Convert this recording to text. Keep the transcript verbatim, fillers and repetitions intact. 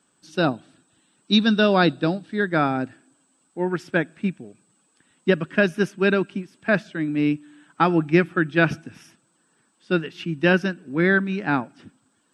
self, even though I don't fear God or respect people. Yet because this widow keeps pestering me, I will give her justice, so that she doesn't wear me out